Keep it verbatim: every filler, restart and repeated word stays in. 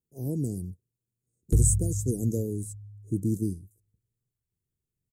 all men, but especially on those who believe.